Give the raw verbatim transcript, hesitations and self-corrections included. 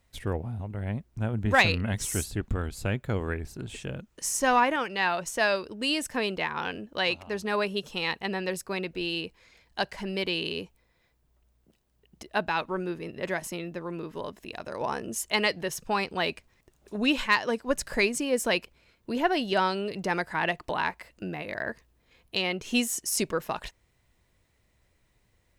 Extra wild, right? That would be right. some extra super psycho racist shit. So I don't know. So Lee is coming down. Like, uh-huh. there's no way he can't. And then there's going to be a committee about removing, addressing the removal of the other ones. And at this point, like, we had, like, what's crazy is, like, we have a young Democratic black mayor, and he's super fucked.